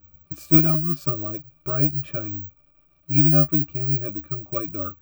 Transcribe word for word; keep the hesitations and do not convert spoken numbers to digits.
It stood out in the sunlight, bright and shining, even after the canyon had become quite dark.